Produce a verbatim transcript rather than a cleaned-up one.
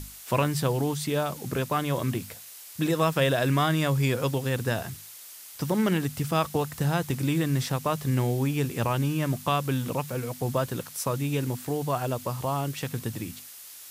فرنسا وروسيا وبريطانيا وأمريكا، بالإضافة إلى ألمانيا وهي عضو غير دائم. تضمن الاتفاق وقتها تقليل النشاطات النووية الإيرانية مقابل رفع العقوبات الاقتصادية المفروضة على طهران بشكل تدريجي.